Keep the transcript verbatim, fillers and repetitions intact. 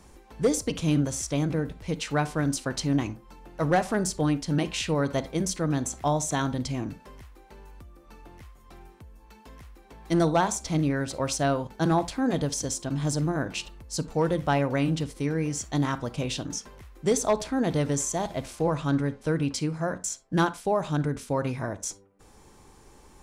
This became the standard pitch reference for tuning, a reference point to make sure that instruments all sound in tune. In the last ten years or so, an alternative system has emerged, supported by a range of theories and applications. This alternative is set at four hundred thirty-two hertz, not four hundred forty hertz.